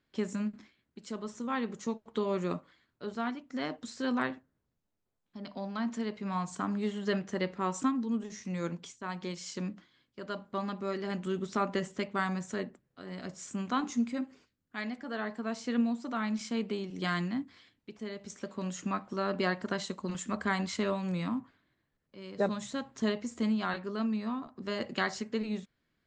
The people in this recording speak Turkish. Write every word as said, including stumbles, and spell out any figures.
Herkesin bir çabası var ya, bu çok doğru. Özellikle bu sıralar hani online terapi mi alsam, yüz yüze mi terapi alsam bunu düşünüyorum. Kişisel gelişim ya da bana böyle hani duygusal destek vermesi e, açısından. Çünkü her ne kadar arkadaşlarım olsa da aynı şey değil yani. Bir terapistle konuşmakla bir arkadaşla konuşmak aynı şey olmuyor. E, Ya Sonuçta terapist seni yargılamıyor ve gerçekleri